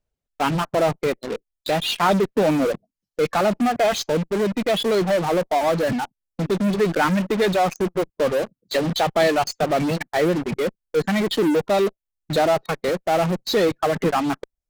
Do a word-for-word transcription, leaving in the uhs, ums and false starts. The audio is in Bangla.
রান্না করা হয়ে থাকে, যার স্বাদ একটু অন্যরকম। এই কালাভুনাটা শহরের দিকে আসলে ওইভাবে ভালো পাওয়া যায় না, কিন্তু তুমি যদি গ্রামের দিকে যাওয়ার সুযোগ করো, যেমন চাপায়ের রাস্তা বা মেন হাইওয়ের দিকে, এখানে কিছু লোকাল যারা থাকে তারা হচ্ছে এই খাবারটি রান্না করে।